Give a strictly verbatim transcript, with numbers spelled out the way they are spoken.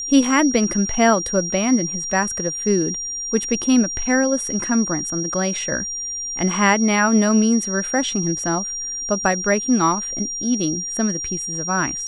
He had been compelled to abandon his basket of food, which became a perilous encumbrance on the glacier, and had now no means of refreshing himself but by breaking off and eating some of the pieces of ice.